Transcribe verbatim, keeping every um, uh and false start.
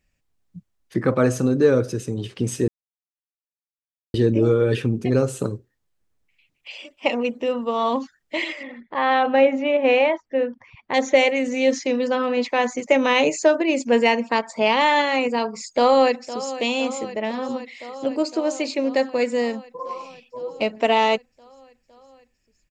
Fica parecendo The Office, assim, a gente fica ensejador, eu acho muito engraçado. É muito bom. Ah, mas de resto, as séries e os filmes normalmente que eu assisto é mais sobre isso, baseado em fatos reais, algo histórico, suspense, drama. Não costumo assistir muita coisa é para